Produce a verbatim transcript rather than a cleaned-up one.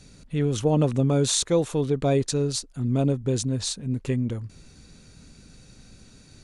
He was one of the most skillful debaters and men of business in the kingdom.